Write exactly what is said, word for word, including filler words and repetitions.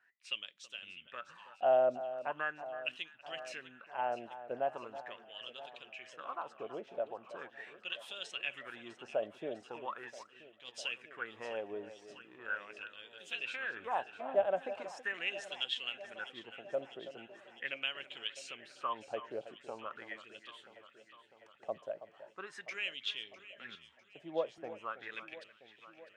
to some extent. Mm. But um, and then um, I think Britain and the Netherlands got one, and other countries thought, oh, that's good, we should have one too. But at first, like, everybody used the same tune. So what is God Save the Queen here was, you know, I don't know, the Finnish one. Yeah, yeah, and I think it still is the national anthem in a few different countries. And in America, it's some song, patriotic song that they use in a different context. But it's a dreary tune. Mm. If you watch things like the Olympics,